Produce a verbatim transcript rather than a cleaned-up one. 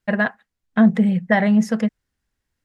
¿verdad? Antes de estar en eso que...